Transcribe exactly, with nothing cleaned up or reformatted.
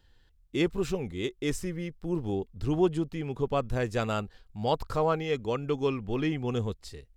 এ প্রসঙ্গে এসিবি পূর্ব ধ্রুবজ্যোতি মুখোপাধ্যায় জানান, মদ খাওয়া নিয়ে গন্ডগোল বলেই মনে হচ্ছে